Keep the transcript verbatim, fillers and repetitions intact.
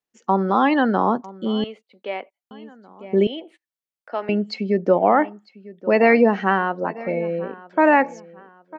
online or not, is to get leads coming to your door, whether you have like a product